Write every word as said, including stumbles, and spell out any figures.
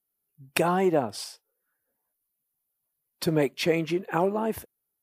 guide us to make change in our life